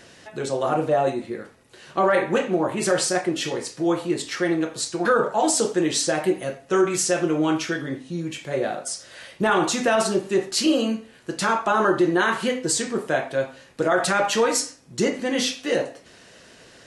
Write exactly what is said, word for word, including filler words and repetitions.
There's a lot of value here. All right, Whitmore, he's our second choice. Boy, he is trending up the store. Gerd also finished second at thirty-seven to one, triggering huge payouts. Now, in two thousand fifteen, the top bomber did not hit the superfecta, but our top choice did finish fifth.